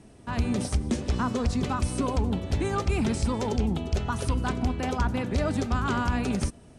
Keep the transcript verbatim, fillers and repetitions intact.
A noite passou e o que restou passou da conta, ela bebeu demais.